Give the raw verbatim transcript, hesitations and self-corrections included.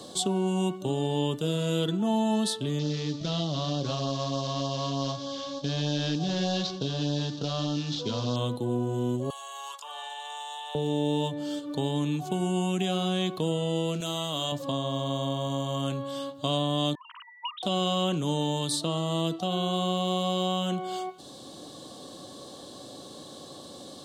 su poder nos librará. En este transiagudo, con furia y con afán, acusanos Satán.